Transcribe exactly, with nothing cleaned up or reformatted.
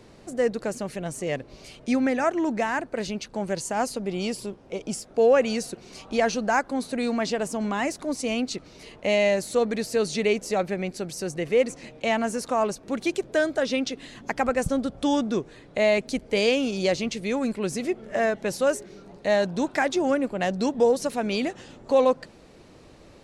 Da educação financeira. E o melhor lugar para a gente conversar sobre isso, expor isso e ajudar a construir uma geração mais consciente é, sobre os seus direitos e, obviamente, sobre os seus deveres, é nas escolas. Por que que tanta gente acaba gastando tudo é, que tem? E a gente viu, inclusive, é, pessoas é, do CadÚnico, né, do Bolsa Família, colocando